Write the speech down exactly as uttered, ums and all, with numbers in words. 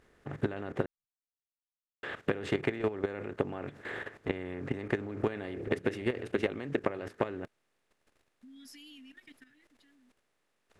la natación. Pero sí he querido volver a retomar. Eh, dicen que es muy buena y especi- especialmente para la espalda. No, sí, dime que estaba escuchando.